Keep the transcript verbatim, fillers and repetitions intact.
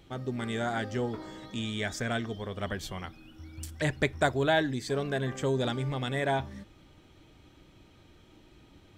más de humanidad a Joe y hacer algo por otra persona. Espectacular, lo hicieron en el show de la misma manera.